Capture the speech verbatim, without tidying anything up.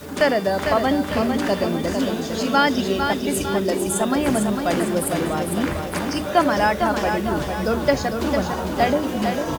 ಉತ್ತರದ ಪವನ್ ಪವನ್ ಕದನದಲ್ಲಿ ಶಿವಾಜಿಗೆ ತಪ್ಪಿಸಿಕೊಳ್ಳಲು ಸಮಯವನ್ನು ಪಡೆಯುವ ಸಲುವಾಗಿ ಚಿಕ್ಕ ಮರಾಠ ಪಡೆಯು ದೊಡ್ಡ ಶತ್ರುವನ್ನು ತಡೆ